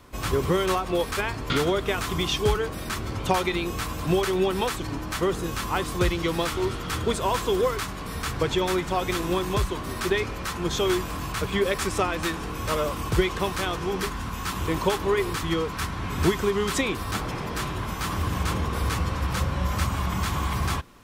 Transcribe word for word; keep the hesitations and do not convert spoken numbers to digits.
You'll burn a lot more fat. Your workouts can be shorter, targeting more than one muscle group versus isolating your muscles, which also works, but you're only targeting one muscle group. Today, I'm gonna show you a few exercises, uh, great compound movement to incorporate into your weekly routine.